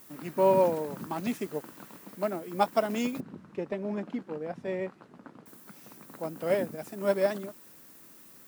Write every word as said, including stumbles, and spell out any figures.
Un equipo magnífico. Bueno, y más para mí, que tengo un equipo de hace, ¿cuánto es? De hace nueve años,